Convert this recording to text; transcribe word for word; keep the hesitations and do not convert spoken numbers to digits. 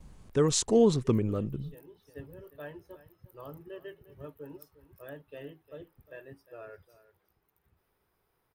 There are scores of them in London. Several kinds of non-bladed weapons were carried by palace guards.